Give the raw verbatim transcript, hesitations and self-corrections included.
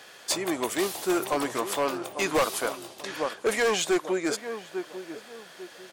Sim, amigo ouvinte, ao microfone Eduardo Ferro. Aviões da coligação.